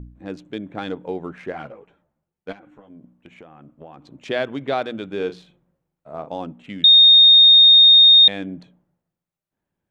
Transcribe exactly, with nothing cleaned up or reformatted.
has been kind of overshadowed. That from Deshaun Watson. Chad, we got into this uh, on Tuesday, and